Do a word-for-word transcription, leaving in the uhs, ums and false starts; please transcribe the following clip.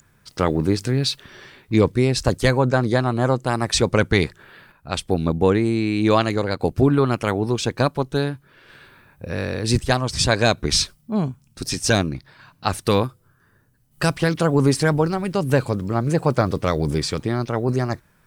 τραγουδίστριες, οι οποίες θα καίγονταν για έναν έρωτα αναξιοπρεπή. Ας πούμε, μπορεί η Ιωάννα Γεωργακοπούλου να τραγουδούσε κάποτε ε, Ζητιάνος της Αγάπης mm. του Τσιτσάνη. Αυτό κάποια άλλη τραγουδίστρια μπορεί να μην το δέχονται, να μην δεχόταν να το τραγουδήσει, ότι είναι ένα τραγούδι ανα...